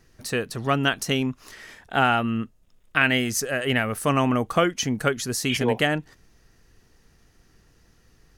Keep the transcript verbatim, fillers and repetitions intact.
to, to run that team, um, and is uh, you know a phenomenal coach and coach of the season sure. again.